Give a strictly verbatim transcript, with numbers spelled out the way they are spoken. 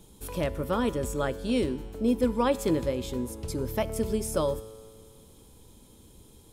Healthcare providers like you need the right innovations to effectively solve